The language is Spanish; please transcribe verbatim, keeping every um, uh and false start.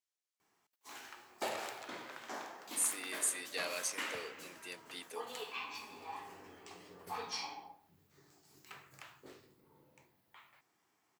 Sí, sí, ya va siendo un tiempito.